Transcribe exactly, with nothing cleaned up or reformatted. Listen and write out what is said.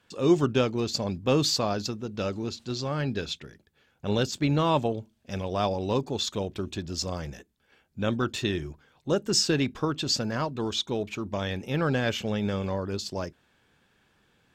over Douglas on both sides of the Douglas Design District. And let's be novel and allow a local sculptor to design it. Number two, let the city purchase an outdoor sculpture by an internationally known artist like